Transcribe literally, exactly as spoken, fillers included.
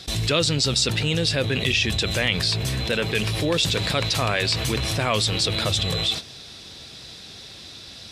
Dozens of subpoenas have been issued to banks that have been forced to cut ties with thousands of customers.